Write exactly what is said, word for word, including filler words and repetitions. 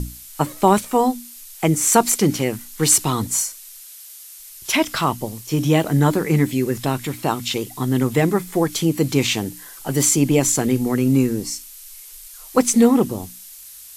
a thoughtful and substantive response. Ted Koppel did yet another interview with Doctor Fauci on the November fourteenth edition of the C B S Sunday Morning News. What's notable